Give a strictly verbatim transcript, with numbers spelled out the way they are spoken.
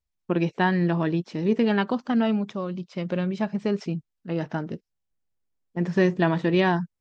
porque están los boliches. Viste que en la costa no hay mucho boliche, pero en Villa Gesell sí, hay bastante. Entonces la mayoría.